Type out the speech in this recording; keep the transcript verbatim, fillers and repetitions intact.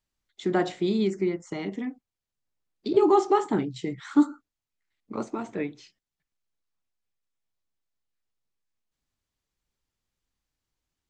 atividade física e etcétera. E eu gosto bastante. Gosto bastante.